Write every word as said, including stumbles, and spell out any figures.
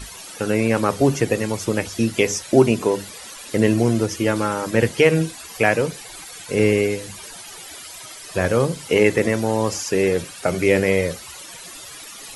gastronomía mapuche tenemos un ají que es único en el mundo, se llama merquén, claro. Eh, claro, eh, tenemos eh, también... Eh,